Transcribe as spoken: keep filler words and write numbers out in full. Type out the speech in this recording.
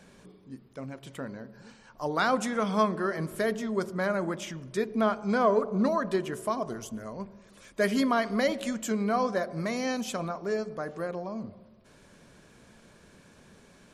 You don't have to turn there. Allowed you to hunger and fed you with manna which you did not know, nor did your fathers know, that he might make you to know that man shall not live by bread alone,